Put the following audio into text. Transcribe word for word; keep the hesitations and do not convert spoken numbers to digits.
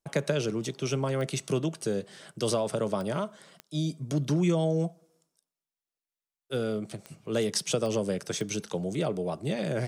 marketerzy, ludzie, którzy mają jakieś produkty do zaoferowania i budują lejek sprzedażowy, jak to się brzydko mówi, albo ładnie,